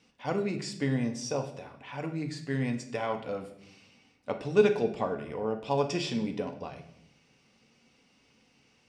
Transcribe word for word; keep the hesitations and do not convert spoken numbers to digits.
How do we experience self-doubt? How do we experience doubt of a political party or a politician we don't like?